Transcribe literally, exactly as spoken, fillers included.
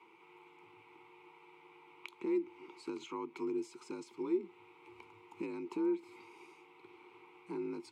Okay, it says road deleted successfully. Hit enter, and let's